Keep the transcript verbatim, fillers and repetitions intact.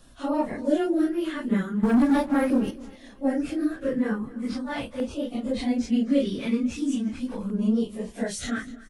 However, little when we have known women like Marguerite, one cannot but know the delight they take in pretending to be witty and in teasing the people whom they meet for the first time.